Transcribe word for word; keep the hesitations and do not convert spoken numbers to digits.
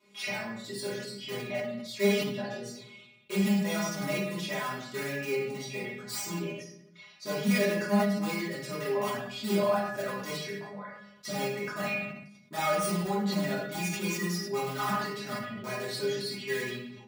challenge to Social Security Administration judges if he fails to make the challenge during the administrative proceedings. So here the Clintons waited until they were on appeal at the federal district court to make the claim. Now it's important to note these cases will not determine whether Social Security